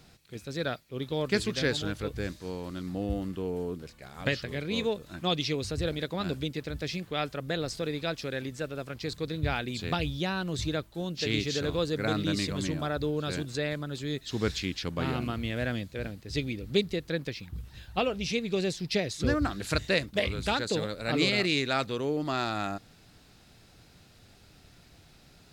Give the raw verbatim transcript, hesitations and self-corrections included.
Questa sera lo ricordo. Che è successo nel molto... frattempo nel mondo del calcio? Aspetta che arrivo. Eh. No, dicevo stasera mi raccomando, eh. venti e trentacinque, altra bella storia di calcio realizzata da Francesco Tringali. Sì. Baiano si racconta e dice delle cose bellissime su Maradona, sì. su Zeman, su... Super Ciccio Baiano. Mamma mia, veramente, veramente. Seguito, venti e trentacinque. Allora, dicevi cosa è successo? No, no, nel frattempo. Beh, intanto, Ranieri, allora... lato Roma.